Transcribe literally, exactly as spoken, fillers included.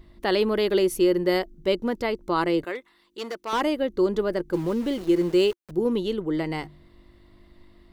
தலைமுறைகளைச் சேர்ந்த பெக்மடைட் பாறைகள் இந்த பாறைகள் தோன்றுவதற்கு முன்பில் இருந்தே பூமியில் உள்ளன.